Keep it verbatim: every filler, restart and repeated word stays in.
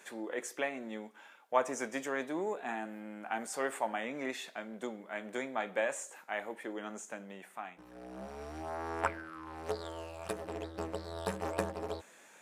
to explain you what is a didgeridoo, and I'm sorry for my English, I'm, do, I'm doing my best. I hope you will understand me fine.